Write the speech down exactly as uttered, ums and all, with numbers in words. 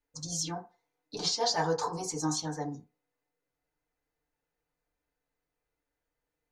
vision, il cherche à retrouver ses anciens amis.